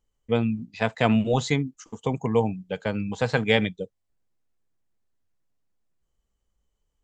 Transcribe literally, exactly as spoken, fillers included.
تقريباً مش عارف كام موسم، شفتهم كلهم، ده كان مسلسل جامد ده.